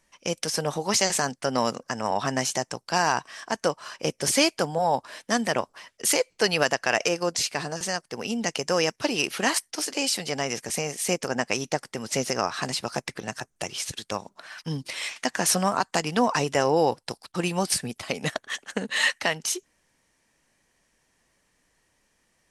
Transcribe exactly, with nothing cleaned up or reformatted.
えっと、その保護者さんとの、あの、お話だとか、あと、えっと、生徒も、なんだろう、生徒にはだから英語でしか話せなくてもいいんだけど、やっぱりフラストレーションじゃないですか。先生徒がなんか言いたくても先生が話分かってくれなかったりすると。うん。だからそのあたりの間をと取り持つみたいな感じ。